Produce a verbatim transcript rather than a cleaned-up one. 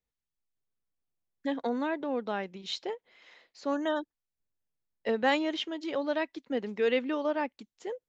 Heh, onlar da oradaydı işte. Sonra e, ben yarışmacı olarak gitmedim. Görevli olarak gittim.